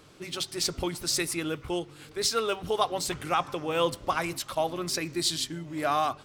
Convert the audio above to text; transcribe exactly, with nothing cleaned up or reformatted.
He just disappoints the city of Liverpool. This is a Liverpool that wants to grab the world by its collar and say, this is who we are.